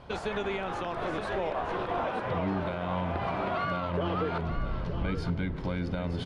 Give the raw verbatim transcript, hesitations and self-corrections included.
This into the end zone for the score. We were down, down, made some big plays down the